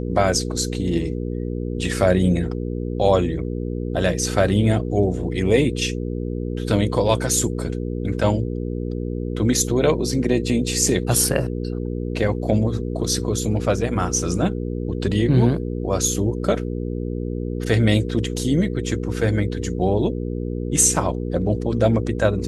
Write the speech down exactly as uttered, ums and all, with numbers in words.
básicos que de farinha, óleo, aliás, farinha, ovo e leite, tu também coloca açúcar. Então, tu mistura os ingredientes secos. Tá certo. Que é como se costuma fazer massas, né? O trigo, uhum. o açúcar, fermento de químico, tipo fermento de bolo, e sal. É bom dar uma pitada de